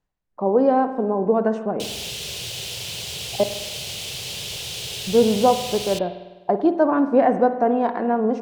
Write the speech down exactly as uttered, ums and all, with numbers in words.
قوية في الموضوع ده شوية. بالضبط كده. أكيد طبعًا في أسباب تانية أنا مش